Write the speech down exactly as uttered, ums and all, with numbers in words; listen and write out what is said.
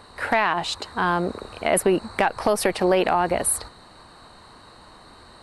crashed um, as we got closer to late August.